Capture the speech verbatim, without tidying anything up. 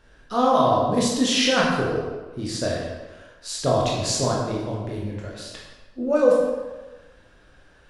"Ah, Mister Shackle," he said, starting slightly on being addressed. "Well,